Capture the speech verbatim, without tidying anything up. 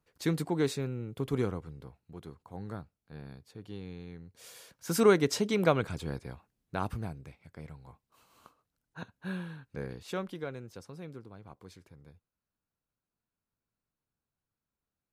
지금 듣고 계신 도토리 여러분도 모두 건강, 예, 책임, 스스로에게 책임감을 가져야 돼요. 나 아프면 안 돼. 약간 이런 거. 네, 시험 기간에는 진짜 선생님들도 많이 바쁘실 텐데.